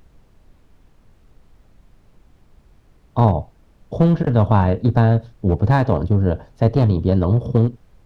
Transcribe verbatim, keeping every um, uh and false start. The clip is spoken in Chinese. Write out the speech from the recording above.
哦，烘制的话，一般我不太懂，就是在店里边能烘